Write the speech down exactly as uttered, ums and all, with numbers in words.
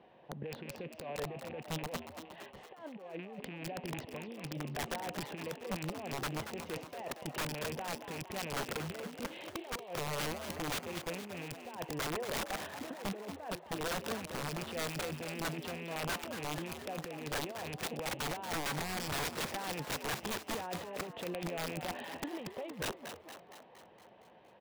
Apre sul settore depurativo, stando agli ultimi dati disponibili basati sulle previsioni degli stessi esperti che hanno redatto il piano dei progetti, i lavori nell'ambito per i comuni stati dell'Europa dovrebbero partire dal trentuno dicembre duemiladiciannove con il lista degli Ionica, Guardivalle, Manda, Pesante, Spiaggia e Roccella Ionica. La lista è